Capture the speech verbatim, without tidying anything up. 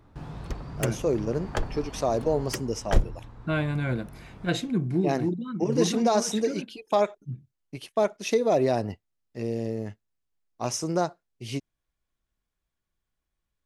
Yani Evet. soyluların çocuk sahibi olmasını da sağlıyorlar. Aynen öyle. Ya şimdi bu Yani buradan burada buradan şimdi yola aslında çıkarak iki fark iki farklı şey var yani. Ee, aslında